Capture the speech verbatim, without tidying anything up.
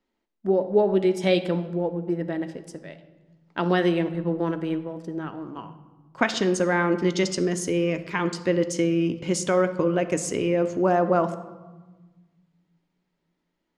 What what would it take and what would be the benefits of it? And whether young people want to be involved in that or not. Questions around legitimacy, accountability, historical legacy of where wealth